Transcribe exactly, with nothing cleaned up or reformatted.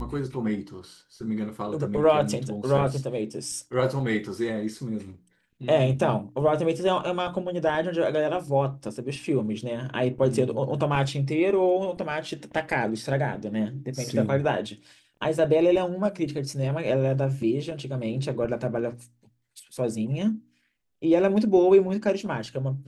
Uma coisa Tomatoes, se não me engano, fala também que é Rotten, muito bom Rotten sucesso. Tomatoes. Rotten Tomatoes, é isso mesmo. É, então, Uhum. o Rotten Tomatoes é é uma comunidade onde a galera vota sobre os filmes, né? Aí pode ser um um Uhum. tomate inteiro ou um tomate tacado, estragado, né? Depende da Sim. qualidade. A Isabela, ela é uma crítica de cinema, ela é da Veja antigamente, agora ela trabalha sozinha. E ela é muito boa e muito carismática. É uma